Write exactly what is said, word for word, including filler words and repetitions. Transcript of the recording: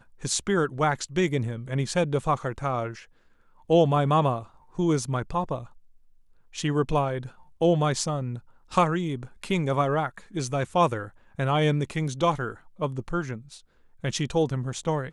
his spirit waxed big in him, and he said to Fakhr-Taj, "O my mamma, who is my papa?" She replied, "O my son, Gharib, king of Iraq, is thy father, and I am the king's daughter of the Persians." And she told him her story.